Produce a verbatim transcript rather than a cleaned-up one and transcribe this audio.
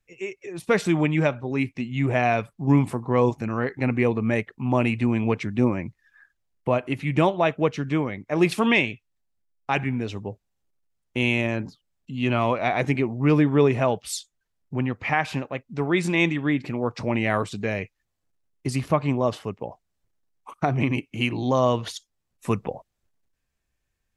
especially when you have belief that you have room for growth and are going to be able to make money doing what you're doing. But if you don't like what you're doing, at least for me, I'd be miserable. And, you know, I think it really, really helps when you're passionate. Like the reason Andy Reid can work twenty hours a day is he fucking loves football. I mean, he, he loves football.